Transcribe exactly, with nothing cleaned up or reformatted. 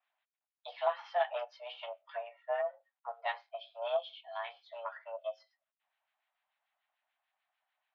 Ich lasse inzwischen prüfen, ob das technisch leicht zu machen ist.